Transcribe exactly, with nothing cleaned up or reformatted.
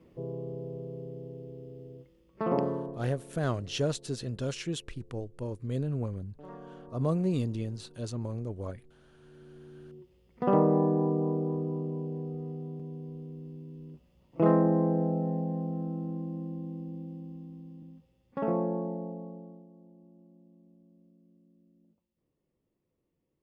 I have found just as industrious people, both men and women, among the Indians as among the white.